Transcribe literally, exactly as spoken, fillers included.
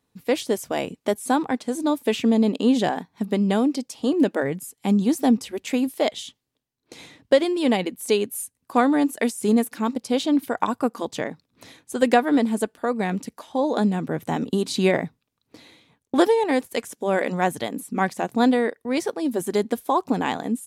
fish this way that some artisanal fishermen in Asia have been known to tame the birds and use them to retrieve fish. But in the United States, cormorants are seen as competition for aquaculture, so the government has a program to cull a number of them each year. Living on Earth's explorer in residence, Mark Seth Lender, recently visited the Falkland Islands